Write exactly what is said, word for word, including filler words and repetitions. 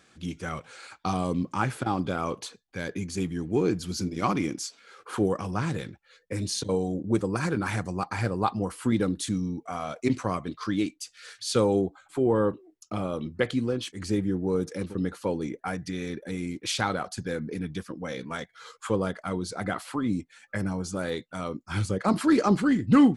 geek out. Um, I found out that Xavier Woods was in the audience for Aladdin. And so with Aladdin, I have a lot, I had a lot more freedom to uh, improv and create. So for um, Becky Lynch, Xavier Woods, and for Mick Foley, I did a shout out to them in a different way. Like for like, I was, I got free and I was like, um, I was like, I'm free, I'm free, no,